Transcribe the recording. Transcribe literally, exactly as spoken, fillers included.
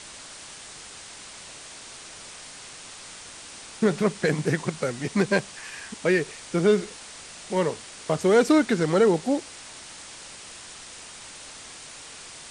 Otro pendejo también. Oye, entonces, bueno, pasó eso de que se muere Goku.